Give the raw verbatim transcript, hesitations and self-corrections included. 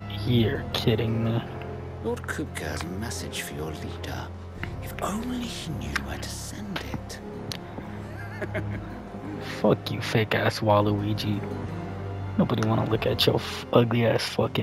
You're kidding me. Lord Kupka has a message for your leader. If only he knew where to send it. Fuck you, fake ass Waluigi. Nobody wanna look at your f ugly ass fucking